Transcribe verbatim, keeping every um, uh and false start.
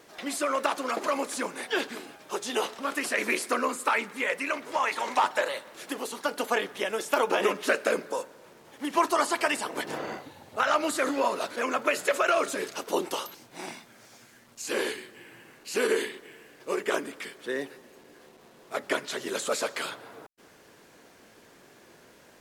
Mi sono dato una promozione. Oggi no. Ma ti sei visto? Non stai in piedi, non puoi combattere. Devo soltanto fare il pieno e starò bene. Non c'è tempo. Mi porto la sacca di sangue. Ma la museruola è una bestia feroce. Appunto. Sì, sì. Organic. Sì. Agganciagli la sua sacca.